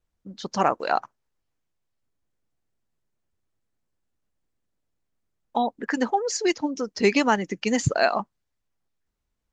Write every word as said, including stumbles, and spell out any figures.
좋더라고요. 어, 근데 홈 스윗 홈도 되게 많이 듣긴 했어요.